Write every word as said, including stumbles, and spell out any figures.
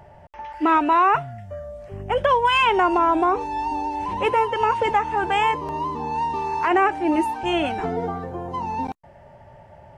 ماما انت وين يا ماما؟ ايه ده انت ما في داخل البيت؟ انا في مسكينه.